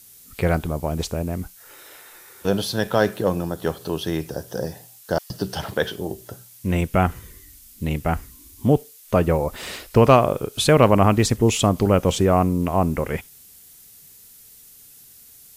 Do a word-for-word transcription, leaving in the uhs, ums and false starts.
kerääntymäpaintista enemmän. Käytännössä ne kaikki ongelmat johtuu siitä, että ei käytetty tarpeeksi uutta. Niinpä, niinpä. Mutta joo. Tuota, seuraavanahan Disney Plussaan tulee tosiaan Andori.